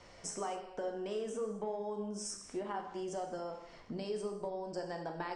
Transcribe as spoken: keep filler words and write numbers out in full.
It's like the nasal bones. You have these are the nasal bones, and then the